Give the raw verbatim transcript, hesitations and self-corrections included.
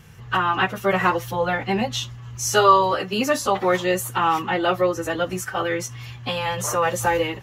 Um, I prefer to have a fuller image. So these are so gorgeous. Um, I love roses. I love these colors. And so I decided